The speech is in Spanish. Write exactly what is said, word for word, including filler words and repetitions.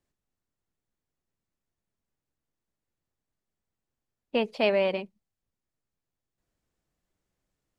Qué chévere.